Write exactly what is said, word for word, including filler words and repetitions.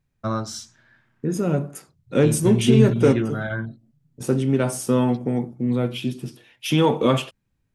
Elas Exato. Antes não entram em tinha delírio, tanto né? essa admiração com, com os artistas. Tinha, eu acho